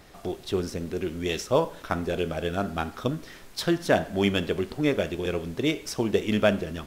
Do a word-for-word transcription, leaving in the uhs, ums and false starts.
지원생들을 위해서 강좌를 마련한 만큼 철저한 모의 면접을 통해 가지고 여러분들이 서울대 일반 전형